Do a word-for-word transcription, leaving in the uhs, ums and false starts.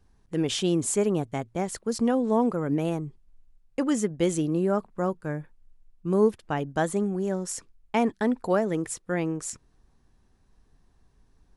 The machine sitting at that desk was no longer a man. It was a busy New York broker, moved by buzzing wheels and uncoiling springs.